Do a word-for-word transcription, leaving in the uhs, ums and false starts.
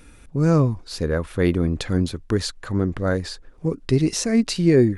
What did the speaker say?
"Well," said Elfrida in tones of brisk commonplace, "what did it say to you?"